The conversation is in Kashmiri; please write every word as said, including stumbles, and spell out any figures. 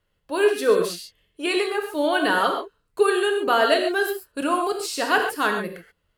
پُرجوش ییٚلہ مےٚ فون آو کُلٮ۪ن بالن منٛز روومت شہد ژھانٛڈنٕکۍ۔